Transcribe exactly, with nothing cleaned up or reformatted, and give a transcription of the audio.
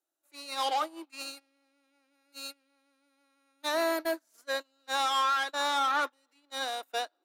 في ريب مما نزلنا على عبدنا فأتوا